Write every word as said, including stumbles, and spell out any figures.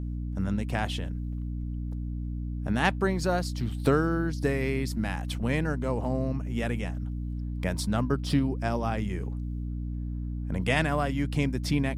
and then they cash in. And that brings us to Thursday's match. Win or go home yet again against number two L I U. And again, L I U came to Teaneck